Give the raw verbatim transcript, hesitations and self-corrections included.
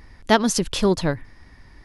That must have killed her.